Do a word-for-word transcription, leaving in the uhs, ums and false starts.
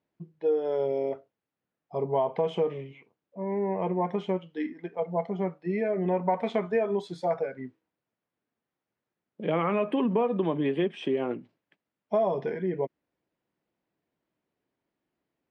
آه، أربعتاشر آه، أربعتاشر دقيقة أربعتاشر دقيقة من أربعتاشر دقيقة لنص ساعة تقريبا. يعني على طول برضه ما بيغيبش يعني. اه تقريبا.